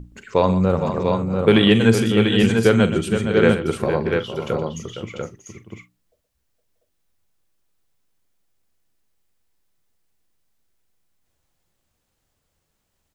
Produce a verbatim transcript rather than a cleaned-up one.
falan dinlerim falan. Böyle yeni nesil böyle yeni nesil ne diyorsun? Müzik raptir falan. Raptir falan.